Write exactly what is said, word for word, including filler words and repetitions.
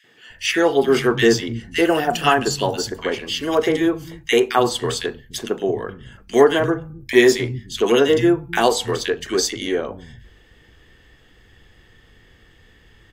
Shareholders are busy. They don't have time to solve this equation. You know what they do? They outsource it to the board. Board member, busy. So what do they do? Outsource it to a C E O.